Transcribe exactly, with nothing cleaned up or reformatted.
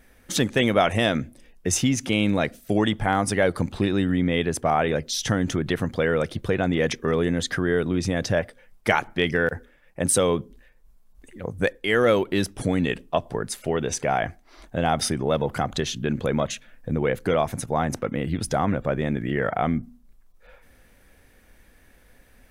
Interesting thing about him is he's gained like forty pounds. A guy who completely remade his body, like just turned into a different player. Like he played on the edge early in his career at Louisiana Tech, got bigger. And so, you know, the arrow is pointed upwards for this guy. And obviously the level of competition didn't play much in the way of good offensive lines, but man, he was dominant by the end of the year. I'm